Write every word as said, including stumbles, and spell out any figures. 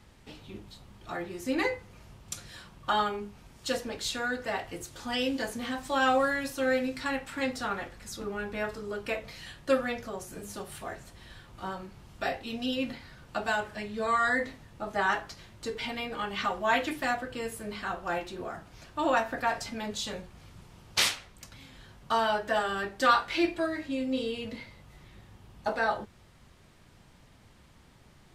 you are using it. Um, just make sure that it's plain, doesn't have flowers or any kind of print on it, because we want to be able to look at the wrinkles and so forth. Um, but you need about a yard of that, depending on how wide your fabric is and how wide you are. Oh, I forgot to mention uh, the dot paper. You need about